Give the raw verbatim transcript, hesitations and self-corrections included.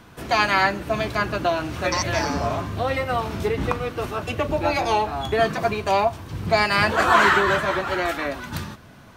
Kanan, sa may kanto doon, sa may kanan mo. Oh, yan o. Diretso mo ito. Ito po kuya o. Diretso ka dito. Kanan, at may dulo seven eleven.